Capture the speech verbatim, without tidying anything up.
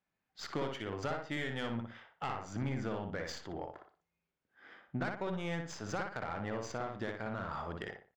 Skočil za tieňom a zmizol bez stôp. Nakoniec zachránil sa vďaka náhode.